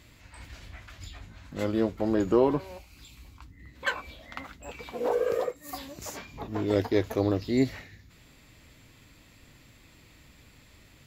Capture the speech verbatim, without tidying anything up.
Ali um comedouro. Vou ligar aqui a câmera aqui.